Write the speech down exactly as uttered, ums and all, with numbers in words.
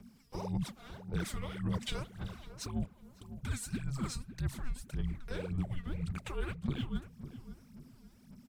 of F and I Rapture. So this is a different thing uh, that we've been trying to play with.